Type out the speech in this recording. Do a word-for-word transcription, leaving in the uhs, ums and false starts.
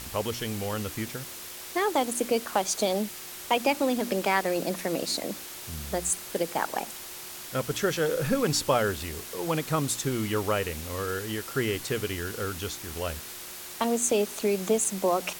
Publishing more in the future? Now that is a good question. I definitely have been gathering information. Mm. Let's put it that way. Now, Patricia, who inspires you when it comes to your writing or your creativity or, or just your life? I would say through this book